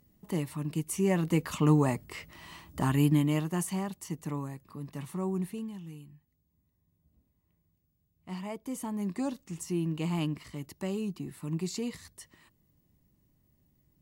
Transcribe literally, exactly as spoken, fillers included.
von Gezierde Klueg, darinnen er das Herze trug und der Frauen Fingerlein. Er hätte es an den Gürtel ziehen gehängt, beide von Geschicht,